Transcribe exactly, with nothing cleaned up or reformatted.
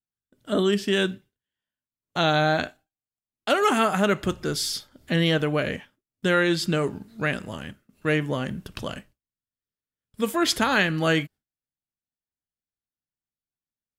Alicia, uh, I don't know how, how to put this any other way. There is no rant line, rave line to play. The first time, like,